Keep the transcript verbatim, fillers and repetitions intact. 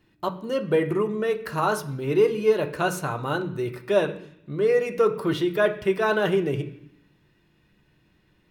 अपने बेडरूम में खास मेरे लिए रखा सामान देखकर मेरी तो खुशी का ठिकाना ही नहीं।